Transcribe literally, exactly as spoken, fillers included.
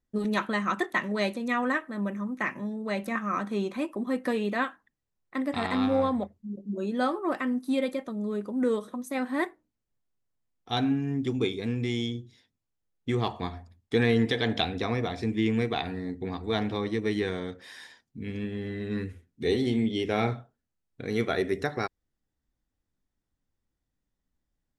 Người Nhật là họ thích tặng quà cho nhau lắm, mà mình hổng tặng quà cho họ thì thấy cũng hơi kỳ đó. Anh có thể anh mua À, một một bụi lớn rồi anh chia ra cho từng người cũng được, không sao hết. anh chuẩn bị anh đi du học mà, cho nên chắc anh tặng cho mấy bạn sinh viên, mấy bạn cùng học với anh thôi, chứ bây giờ ừm, để gì, gì đó. Ờ, như vậy thì chắc là